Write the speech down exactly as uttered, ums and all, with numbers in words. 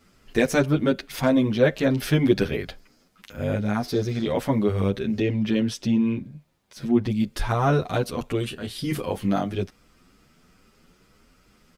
Derzeit wird mit Finding Jack ja ein Film gedreht. Äh, da hast du ja sicherlich auch von gehört, in dem James Dean sowohl digital als auch durch Archivaufnahmen wieder